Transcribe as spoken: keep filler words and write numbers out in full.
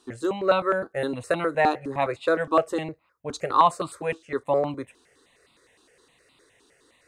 your zoom lever, and in the center of that you have a shutter button, which can also switch your phone between